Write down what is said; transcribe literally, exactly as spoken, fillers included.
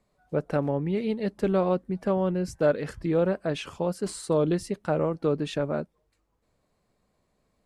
و تمامی این اطلاعات میتوانست در اختیار اشخاص ثالثی قرار داده شود.